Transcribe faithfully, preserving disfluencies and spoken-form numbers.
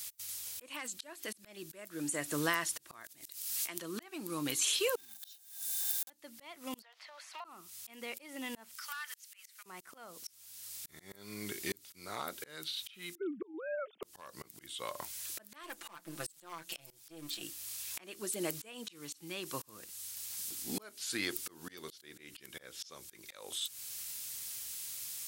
It has just as many bedrooms as the last apartment, and the living room is huge. But the bedrooms are too small, and there isn't enough closet space for my clothes. And it's not as cheap as the last apartment we saw. But that apartment was dark and dingy, and it was in a dangerous neighborhood. Let's see if the real estate agent has something else.